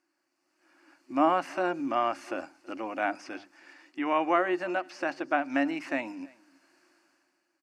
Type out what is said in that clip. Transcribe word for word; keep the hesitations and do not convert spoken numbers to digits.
"Martha, Martha," the Lord answered, "you are worried and upset about many things,